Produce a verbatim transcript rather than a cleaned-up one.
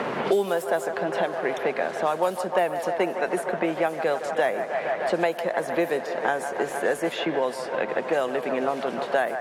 almost as a contemporary figure. So I wanted them to think that this could be a young girl today, to make it as vivid as, as, as if she was a, a girl living in London today.